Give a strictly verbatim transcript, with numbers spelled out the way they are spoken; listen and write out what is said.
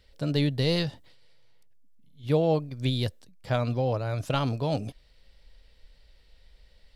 Det är ju det jag vet kan vara en framgång.